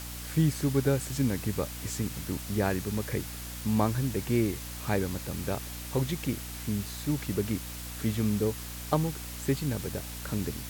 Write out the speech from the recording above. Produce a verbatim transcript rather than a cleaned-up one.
ꯐꯤ ꯁꯨꯕꯗ ꯁꯤꯖꯤꯟꯅꯈꯤꯕ ꯏꯁꯤꯡ ꯑꯗꯨ ꯌꯥꯔꯤꯕꯃꯈꯩ ꯃꯥꯡꯍꯟꯗꯒꯦ ꯍꯥꯏꯕ ꯃꯇꯝꯗ ꯍꯧꯖꯤꯛꯀꯤ ꯐꯤ ꯁꯨꯈꯤꯕꯒꯤ ꯐꯤꯖꯨꯝꯗꯣ ꯑꯃꯨꯛ ꯁꯤꯖꯤꯟꯅꯕꯗ ꯈꯪꯒꯅꯤ꯫